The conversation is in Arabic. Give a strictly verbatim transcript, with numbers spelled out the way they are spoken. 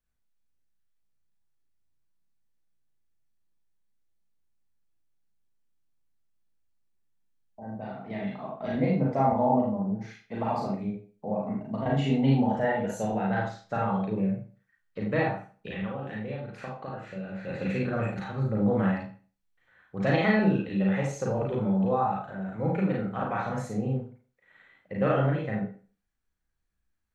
انت يعني النجم بتاع مروان مرموش ايه اللي حصل ليه؟ هو ما كانش النجم وقتها يعني، بس هو بعدها بسنه على طول يعني اتباع. يعني هو الانديه بتفكر في في, في الفكره، مش بتحتفظ بنجومها يعني. وتاني حاجه اللي بحس برضو الموضوع، آه، ممكن من اربع خمس سنين الدوري الالماني كان